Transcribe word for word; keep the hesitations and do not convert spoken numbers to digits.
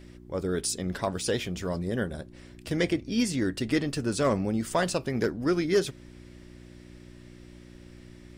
whether it's in conversations or on the internet, can make it easier to get into the zone when you find something that really is